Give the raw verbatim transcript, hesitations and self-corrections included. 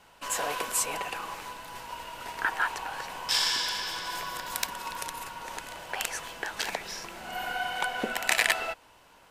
so we can see it at home. I'm not supposed to. Paisley pillars.